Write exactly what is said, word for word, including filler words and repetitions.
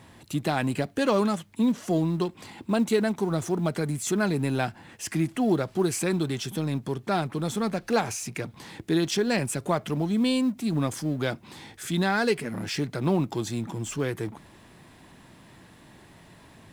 titanica, però è una, in fondo mantiene ancora una forma tradizionale nella scrittura, pur essendo di eccezionale importanza, una sonata classica per eccellenza, quattro movimenti, una fuga finale, che era una scelta non così inconsueta